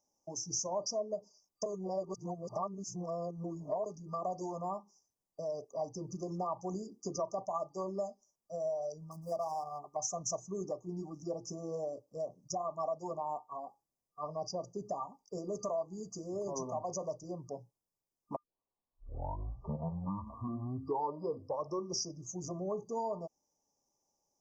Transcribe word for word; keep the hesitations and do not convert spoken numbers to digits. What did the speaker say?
sui social, leggo anni su lui, no, di Maradona eh, ai tempi del Napoli, che gioca a paddle eh, in maniera abbastanza fluida, quindi vuol dire che eh, già Maradona ha, ha una certa età e lo trovi che oh, giocava già da tempo. In Italia il paddle si è diffuso molto